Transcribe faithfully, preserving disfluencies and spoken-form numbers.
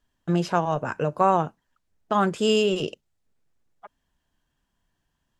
ไม่ชอบอะแล้วก็ตอนที่